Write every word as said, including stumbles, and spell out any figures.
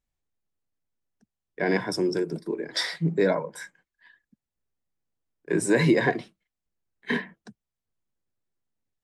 يعني إيه حسب مزاج الدكتور يعني؟ ايه العبط؟ ازاي يعني؟